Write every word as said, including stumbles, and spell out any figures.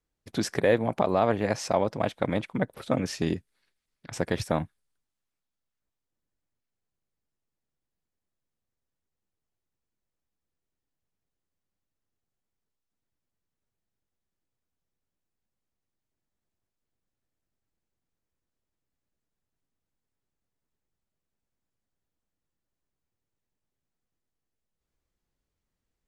Tu escreve uma palavra, já é salva automaticamente. Como é que funciona esse, essa questão?